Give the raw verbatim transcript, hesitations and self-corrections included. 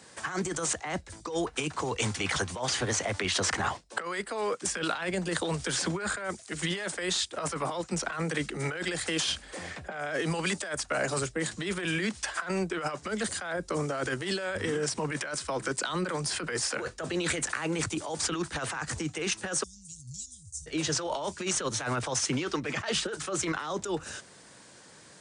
Habt ihr das App GoEco entwickelt? Was für eine App ist das genau? GoEco soll eigentlich untersuchen, wie fest also Verhaltensänderung möglich ist äh, im Mobilitätsbereich. Also sprich, wie viele Leute haben überhaupt die Möglichkeit und auch den Willen, ihr Mobilitätsverhalten zu ändern und zu verbessern. Gut, da bin ich jetzt eigentlich die absolut perfekte Testperson. Ist er so angewiesen oder sagen wir fasziniert und begeistert von seinem Auto.